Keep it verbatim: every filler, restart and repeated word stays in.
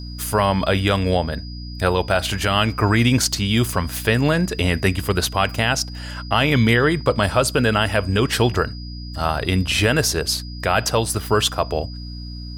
from a young woman. Hello, Pastor John. Greetings to you from Finland, and thank you for this podcast. I am married, but my husband and I have no children. Uh, in Genesis, God tells the first couple